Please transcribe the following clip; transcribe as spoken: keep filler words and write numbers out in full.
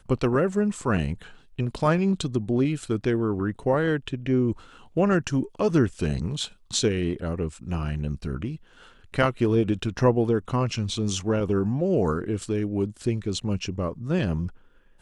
But the Reverend Frank, inclining to the belief that they were required to do one or two other things, say out of nine and thirty, calculated to trouble their consciences rather more if they would think as much about them